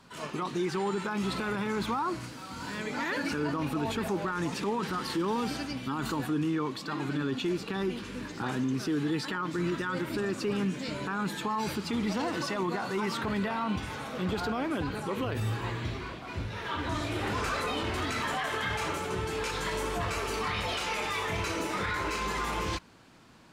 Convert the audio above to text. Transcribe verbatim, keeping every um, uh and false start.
We've got these ordered then just over here as well. There we go. So we've gone for the truffle brownie torte, that's yours. And I've gone for the New York style vanilla cheesecake. Uh, and you can see with the discount brings it down to thirteen pounds twelve for two desserts. Yeah, we'll get these coming down in just a moment. Lovely.